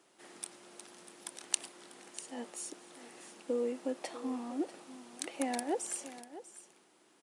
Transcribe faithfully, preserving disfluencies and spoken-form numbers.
That's Louis Vuitton, Paris.